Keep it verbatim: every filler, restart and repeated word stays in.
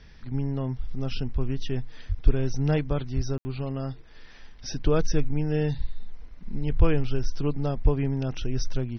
Gminną w naszym powiecie, która jest najbardziej zadłużona. Sytuacja gminy, nie powiem, że jest trudna, powiem inaczej, jest tragiczna.